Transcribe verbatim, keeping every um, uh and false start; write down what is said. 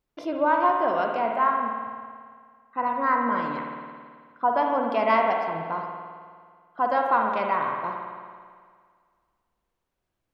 คิดว่าถ้าเกิดว่าแกจ้างพนักงานใหม่อ่ะเขาจะทนแกได้แบบฉันปะเขาจะฟังแกด่าปะ